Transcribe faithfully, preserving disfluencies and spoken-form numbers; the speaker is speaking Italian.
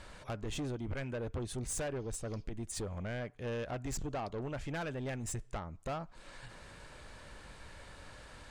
ha deciso di prendere poi sul serio questa competizione, eh, ha disputato una finale negli anni settanta